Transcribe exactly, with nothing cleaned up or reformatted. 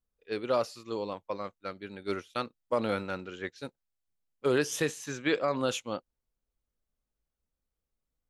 e, bir rahatsızlığı olan falan filan birini görürsen bana yönlendireceksin. Öyle sessiz bir anlaşma.